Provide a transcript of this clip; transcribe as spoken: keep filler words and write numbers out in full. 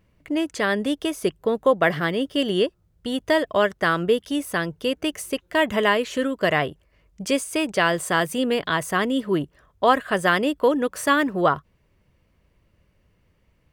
ने चांदी के सिक्कों को बढ़ाने के लिए पीतल और तांबे की सांकेतिक सिक्का ढलाई शुरू कराई, जिससे जालसाजी में आसानी हुई और खज़ाने को नुकसान हुआ।